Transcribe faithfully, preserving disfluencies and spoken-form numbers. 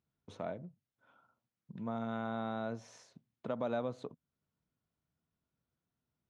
saiba, mas trabalhava só.